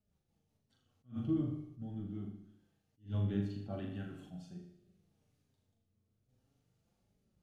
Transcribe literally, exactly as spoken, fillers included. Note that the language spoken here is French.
Un peu, mon neveu, dit l'Anglaise qui parlait bien le français.